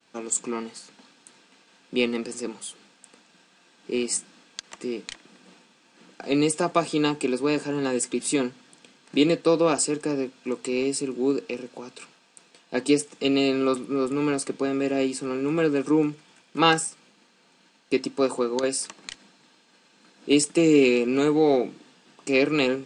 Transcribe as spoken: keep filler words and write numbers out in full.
a los clones. Bien, empecemos. Este, en esta página que les voy a dejar en la descripción viene todo acerca de lo que es el Wood R cuatro. Aquí es, en el, los, los números que pueden ver ahí son el número del room más qué tipo de juego es. Este nuevo kernel